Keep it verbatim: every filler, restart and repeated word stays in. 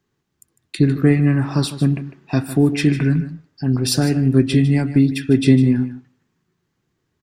Kilrain and her husband have four children and reside in Virginia Beach, Virginia.